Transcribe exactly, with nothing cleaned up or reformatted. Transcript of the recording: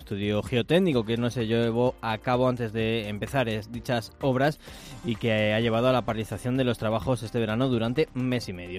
estudio geotécnico que no se llevó a cabo antes de empezar dichas obras y que ha llevado a la paralización de los trabajos este verano durante mes y medio.